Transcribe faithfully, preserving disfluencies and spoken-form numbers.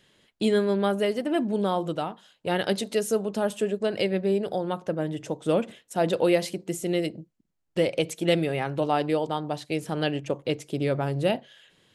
İnanılmaz derecede ve bunaldı da. Yani açıkçası bu tarz çocukların ebeveyni olmak da bence çok zor. Sadece o yaş kitlesini de etkilemiyor. Yani dolaylı yoldan başka insanları da çok etkiliyor bence.